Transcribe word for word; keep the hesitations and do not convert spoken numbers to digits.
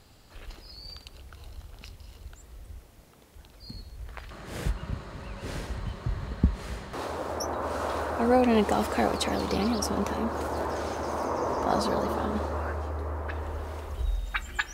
I rode in a golf cart with Charlie Daniels one time. That was really fun.